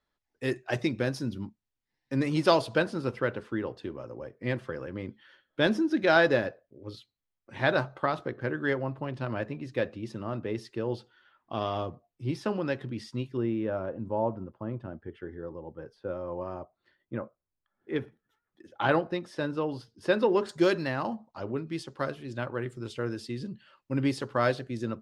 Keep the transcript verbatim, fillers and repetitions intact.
it, I think Benson's, and then he's also, Benson's a threat to Friedel too, by the way, and Fraley. I mean, Benson's a guy that was, had a prospect pedigree at one point in time. I think he's got decent on-base skills. Uh, he's someone that could be sneakily uh, involved in the playing time picture here a little bit. So, uh, you know, if I don't think Senzel's Senzel looks good now, I wouldn't be surprised if he's not ready for the start of the season. Wouldn't be surprised if he's in a